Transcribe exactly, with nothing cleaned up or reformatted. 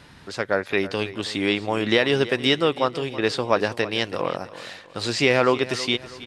sacar créditos inclusive inmobiliarios dependiendo de cuántos ingresos vayas teniendo, ¿verdad? No sé si es algo que te sigue